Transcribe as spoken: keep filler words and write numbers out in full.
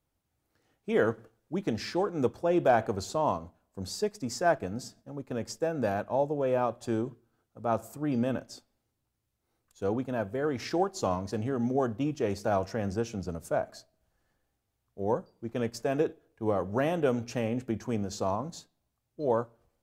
Here, we can shorten the playback of a song from sixty seconds, and we can extend that all the way out to about three minutes. So we can have very short songs and hear more D J-style transitions and effects. Or we can extend it to a random change between the songs, or